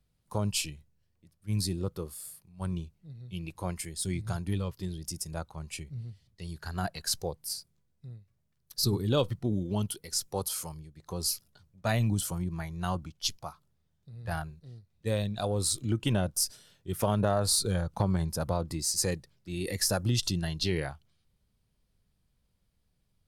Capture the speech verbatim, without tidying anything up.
country, it brings a lot of money mm-hmm. in the country. So you mm-hmm. can do a lot of things with it in that country. Mm-hmm. Then you cannot export. Mm. So a lot of people will want to export from you because buying goods from you might now be cheaper mm. than. Mm. Then I was looking at a founder's uh, comment about this. He said they established in Nigeria.